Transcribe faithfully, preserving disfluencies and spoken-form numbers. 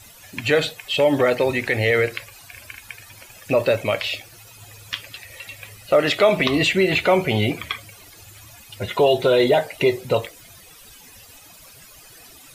Just some rattle, you can hear it, not that much. So this company, the Swedish company, it's called uh, Jackkit dot